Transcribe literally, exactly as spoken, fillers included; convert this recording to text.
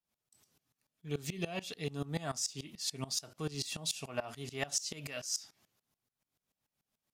Le village est nommé ainsi selon sa position sur la rivière Siegas.